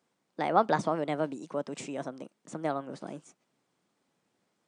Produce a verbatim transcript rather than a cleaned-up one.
Like one plus one will never be equal to three or something. Something along those lines.